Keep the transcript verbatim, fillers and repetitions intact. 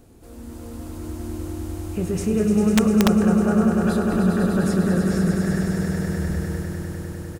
Es decir, el mundo lo atrapado por nosotros nuestras capacidades.